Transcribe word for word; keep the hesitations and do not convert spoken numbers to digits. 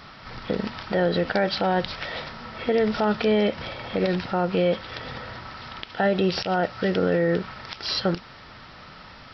And those are card slots. Hidden pocket, hidden pocket, I D slot, wiggler, some